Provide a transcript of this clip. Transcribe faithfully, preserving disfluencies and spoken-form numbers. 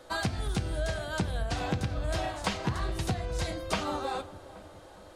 I'm searching for